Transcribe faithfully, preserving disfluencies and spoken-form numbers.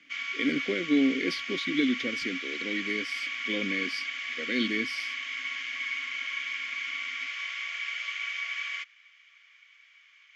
En el juego es posible luchar siendo droides, clones, rebeldes.